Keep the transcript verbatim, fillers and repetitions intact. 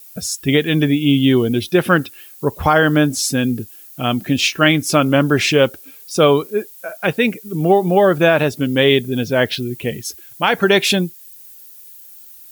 to get into the E U, and there's different requirements and um, constraints on membership. So I think more more of that has been made than is actually the case. My prediction,